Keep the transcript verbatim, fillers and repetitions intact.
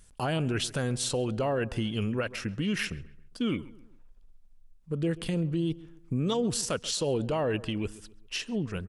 I understand solidarity in retribution, too. But there can be no such solidarity with children.